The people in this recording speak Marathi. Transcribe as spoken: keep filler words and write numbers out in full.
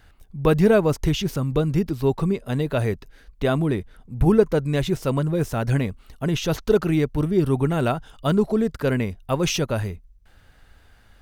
बधिरावस्थेशी संबंधित जोखमी अनेक आहेत, त्यामुळे भूलतज्ज्ञाशी समन्वय साधणे आणि शस्त्रक्रियेपूर्वी रुग्णाला अनुकूलित करणे आवश्यक आहे.